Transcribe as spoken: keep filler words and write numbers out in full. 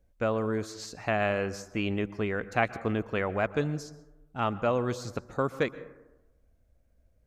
Belarus has the nuclear, tactical nuclear weapons. Um, Belarus is the perfect